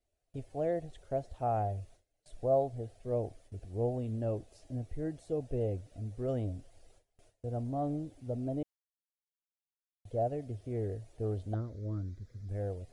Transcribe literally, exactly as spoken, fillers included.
He flared his crest high, swelled his throat with rolling notes, and appeared so big and brilliant that among the many gathered to hear there was not one to compare with him.